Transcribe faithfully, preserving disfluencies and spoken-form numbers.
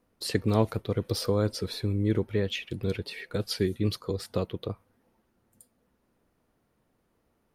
Сигнал, который посылается всему миру при очередной ратификации Римского статута.